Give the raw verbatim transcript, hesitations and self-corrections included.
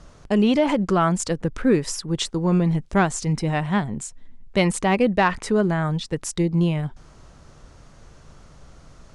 Anita had glanced at the proofs which the woman had thrust into her hands, then staggered back to a lounge that stood near.